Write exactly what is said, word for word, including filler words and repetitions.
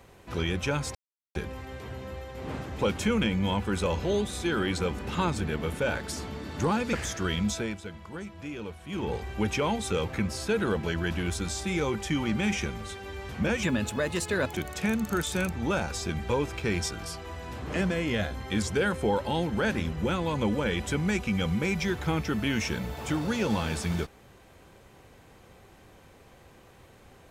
adjusted. Platooning offers a whole series of positive effects. Driving upstream saves a great deal of fuel, which also considerably reduces C O two emissions. Measurements register up to ten percent less in both cases. M A N is therefore already well on the way to making a major contribution to realizing the